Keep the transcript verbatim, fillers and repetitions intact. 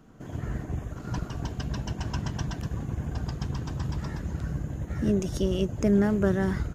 ये देखिए इतना बड़ा